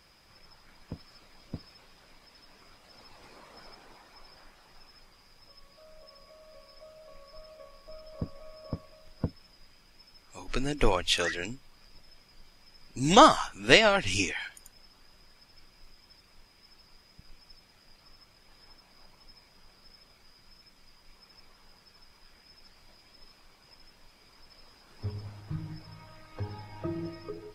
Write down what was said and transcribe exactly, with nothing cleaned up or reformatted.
Open the door, children. Ma, they aren't here.